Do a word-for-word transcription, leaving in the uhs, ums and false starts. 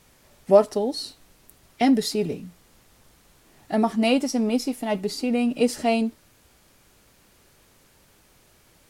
wortels en bezieling. Een magnetische missie vanuit bezieling is geen